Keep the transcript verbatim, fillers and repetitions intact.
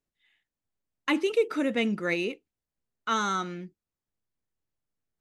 I think it could have been great. Um,